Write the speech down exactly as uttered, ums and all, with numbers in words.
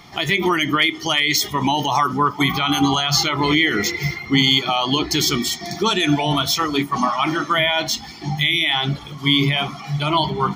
I think we're in a great place from all the hard work we've done in the last several years. We uh, look to some good enrollment, certainly from our undergrads, and we have done all the work